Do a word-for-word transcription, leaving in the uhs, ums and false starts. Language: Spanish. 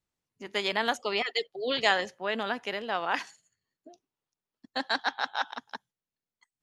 Se te llenan las cobijas de pulga después, no las quieres lavar.